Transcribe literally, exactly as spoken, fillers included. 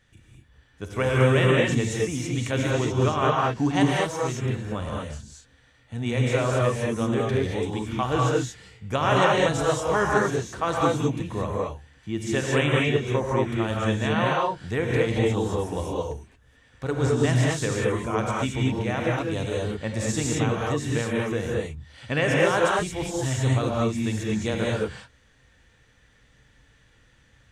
The threat of enemies had ceased because it was God who had frustrated their plans. And the exiles had food on their tables because God had blessed the harvest that caused the wheat to grow. He had sent rain at the appropriate times, and now their tables overflowed. But it was necessary for God's people to gather together and to sing about this very thing. And as God's people sang about these things together,